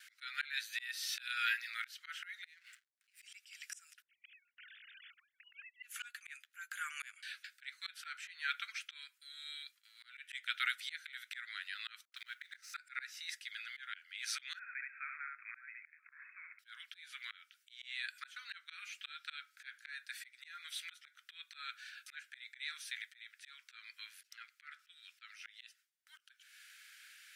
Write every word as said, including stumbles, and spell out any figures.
канале здесь Нинор Спашвили. Великий Александр. Фрагмент программы. Приходит сообщение о том, что у людей, которые въехали в Германию на автомобилях с российскими номерами, изымают эти самые автомобили. Берут и изымают. И сначала мне показалось, что это какая-то фигня, ну в смысле кто-то, знаешь, перегрелся или перебдел там в порту, там же есть порты.